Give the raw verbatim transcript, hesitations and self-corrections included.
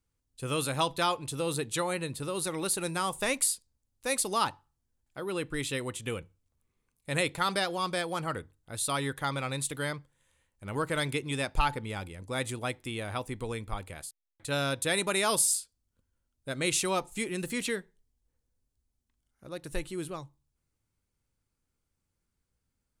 To those that helped out and to those that joined and to those that are listening now, thanks. Thanks a lot. I really appreciate what you're doing. And hey, Combat Wombat one hundred, I saw your comment on Instagram, and I'm working on getting you that Pocket Miyagi. I'm glad you liked the uh, Healthy Bullying podcast. To, to anybody else that may show up fu- in the future, I'd like to thank you as well.